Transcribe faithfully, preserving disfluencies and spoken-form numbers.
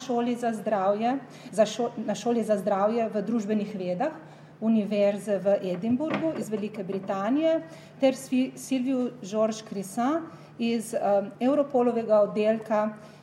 šoli za zdravje, za šo, na šoli za zdravje v družbenih vedah Univerze v Edinburgu iz Velike Britanije ter Silviu Georges Crissin iz um, Europolovega oddelka